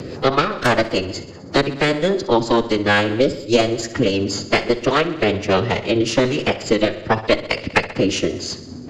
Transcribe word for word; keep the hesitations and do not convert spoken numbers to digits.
Among other things, the defendants also denied Miz Yan's claims that the joint venture had initially exceeded profit expectations.